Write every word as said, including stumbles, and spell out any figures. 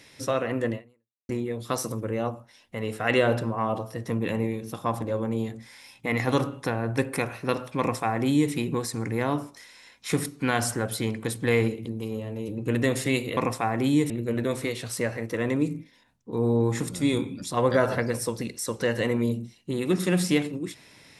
صار عندنا يعني وخاصة بالرياض، يعني فعاليات ومعارض تهتم بالأنمي والثقافة اليابانية. يعني حضرت أتذكر حضرت مرة فعالية في موسم الرياض، شفت ناس لابسين كوسبلاي اللي يعني اللي يقلدون فيه مرة فعالية اللي يقلدون فيها شخصيات حقت الأنمي، وشفت فيه مسابقات حقت صوتي صوتيات أنمي. إيه، قلت في نفسي يا أخي وش